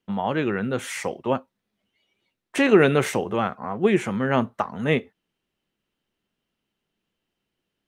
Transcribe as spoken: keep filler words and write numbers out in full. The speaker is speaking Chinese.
毛这个人的手段。这个人的手段啊，为什么让党内